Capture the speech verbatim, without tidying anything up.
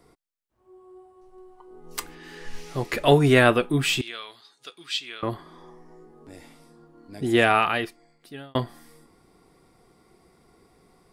Okay. Oh yeah, the Ushio. The Ushio. Yeah, I, you know...